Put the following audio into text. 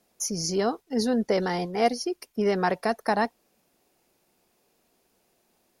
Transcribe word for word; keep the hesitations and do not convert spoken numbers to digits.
La decisió és un tema enèrgic i de marcat caràcter polític.